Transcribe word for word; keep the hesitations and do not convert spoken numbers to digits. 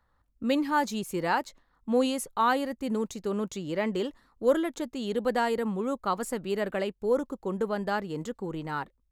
மின்ஹாஜ்-இ-சிராஜ், முயிஸ் ஆயிரத்தி நூற்றி தொண்ணூற்றி இரண்டில் ஒரு லட்சத்தி இருபதாயிரம் முழு கவச வீரர்களை போருக்குக் கொண்டு வந்தார் என்று கூறினார்.